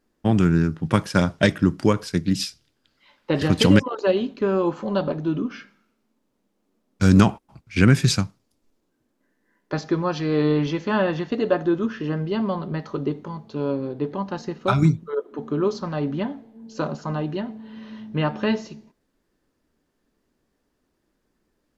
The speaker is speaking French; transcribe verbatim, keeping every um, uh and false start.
de, pour pas que ça, avec le poids, que ça glisse. T'as déjà Faut fait des remets... mosaïques euh, au fond d'un bac de douche? euh, Non, j'ai jamais fait ça. Parce que moi, j'ai j'ai fait, un- j'ai fait des bacs de douche et j'aime bien m'en- mettre des pentes, euh, des pentes assez Ah fortes pour oui. que, pour que l'eau s'en aille bien, ça- s'en aille bien. Mais après, si